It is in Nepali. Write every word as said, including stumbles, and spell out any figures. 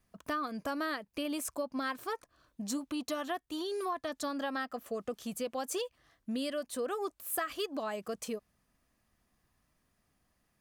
हप्ताहन्तमा टेलिस्कोपमार्फत जुपिटर र तिनवटा चन्द्रमाको फोटो खिचेपछि मेरो छोरो उत्साहित भएको थियो।